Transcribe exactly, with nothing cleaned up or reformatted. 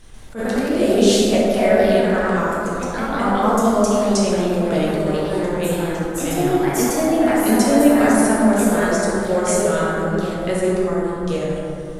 For three days she had carried in her heart an all-told taking away eight hundred pounds, intending by some words to force it on her as a parting gift.